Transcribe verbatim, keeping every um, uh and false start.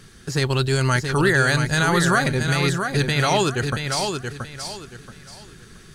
was able to do in my career, and, and I was right. It made, it made all the difference. It made all the difference.